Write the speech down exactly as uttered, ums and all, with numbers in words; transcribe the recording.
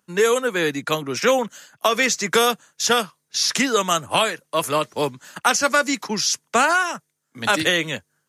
nævneværdig konklusion, og hvis de gør, så skider man højt og flot på dem. Altså, hvad vi kunne spare Men af det... penge.